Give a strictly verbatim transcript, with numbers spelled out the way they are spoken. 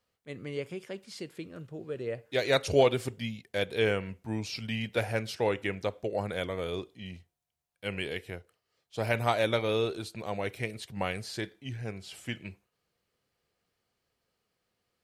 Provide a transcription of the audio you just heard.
Men, men jeg kan ikke rigtig sætte fingeren på, hvad det er. Jeg, jeg tror det er fordi, at øhm, Bruce Lee, da han slår igennem, der bor han allerede i Amerika. Så han har allerede et sådan amerikansk mindset i hans film.